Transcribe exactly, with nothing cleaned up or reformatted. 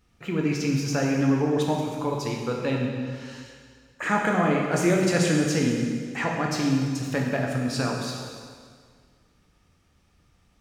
working with these teams to say, you know, we're all responsible for quality, but then how can I, as the only tester in the team, help my team to fend better for themselves?